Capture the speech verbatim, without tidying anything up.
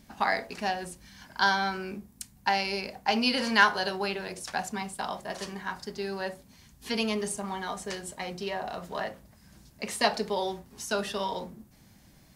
part because um, I, I needed an outlet, a way to express myself that didn't have to do with fitting into someone else's idea of what acceptable social